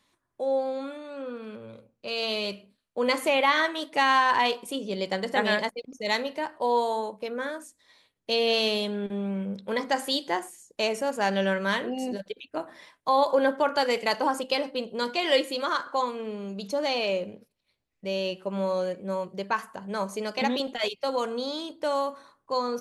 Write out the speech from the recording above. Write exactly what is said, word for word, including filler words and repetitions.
un, eh, una cerámica, hay- sí, diletantes también Ajá. hacen cerámica, o ¿qué más? Em, unas tacitas, eso, o sea, lo normal, Mm, lo típico, o unos portarretratos, así que los pin- no es que lo hicimos a- con bichos de, de como, no, de pasta, no, sino que era ujú. pintadito bonito, con